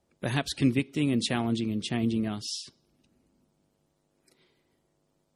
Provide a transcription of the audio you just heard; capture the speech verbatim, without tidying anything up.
perhaps convicting and challenging and changing us.